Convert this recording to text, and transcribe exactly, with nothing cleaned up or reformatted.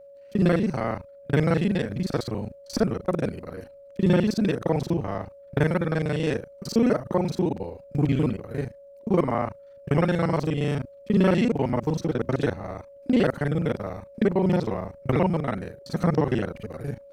ပညာရေးဟာနိုင်ငံရေးနဲ့အနည်းဆုံးဆက်နွယ်ပတ်သက်နေပါတယ်ပညာရေးစနစ်အကောင်းဆုံးဟာနိုင်ငံတစ်နိုင်ငံရဲ့အစိုးရအကောင်းဆုံးပေါ်မူတည်လို့နေပါတယ်ဥပမာမြန်မာနိုင်ငံမှာဆိုရင်ပညာရေးအပေါ်မှာပုံစံတဲ့ဘတ်ဂျက်ဟာနှစ်ရာခိုင်နှုန်းနဲ့သာနှစ်ပေါင်းများစွာမလောက်မငှနဲ့စခန်းသွားခဲ့ရတာဖြစ်ပါတယ်